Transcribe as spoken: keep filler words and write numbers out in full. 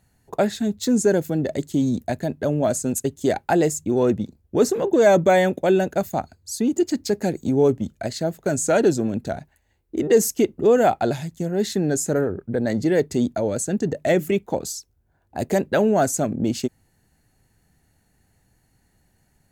ƙarshen cin zarafin da ake yi a kan ɗan wasan tsakiya Alex Iwobi. Wasu magoya bayan ƙwallon ƙafa sun yi ta caccakar Iwobi a shafukan sada zumunta, inda suke ɗora alhakin rashin nasarar da Najeriya ta yi a wasanta da Ivory Coast a kan ɗan wasan mai shekaru